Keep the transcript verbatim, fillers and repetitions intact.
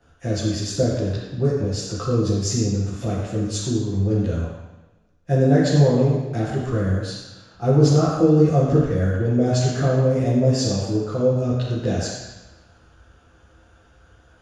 as we suspected, witnessed the closing scene of the fight from the schoolroom window. And the next morning, after prayers, I was not wholly unprepared when Master Conway and myself were called up to the desk.